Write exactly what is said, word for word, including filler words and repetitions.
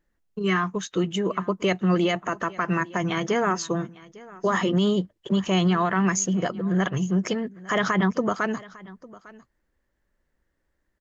Iya, aku setuju. Aku tiap ngeliat tatapan matanya aja langsung, wah ini ini kayaknya orang masih nggak bener nih. Mungkin kadang-kadang tuh bahkan